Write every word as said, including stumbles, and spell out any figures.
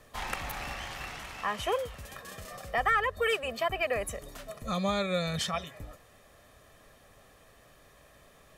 আসুন দাদা, আলাপ করেই দিন। সাথে কে রয়েছে? আমার শালি।